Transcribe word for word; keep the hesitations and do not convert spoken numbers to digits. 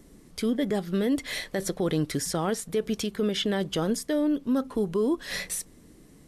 to the government. That's according to SARS Deputy Commissioner Johnstone Makubu.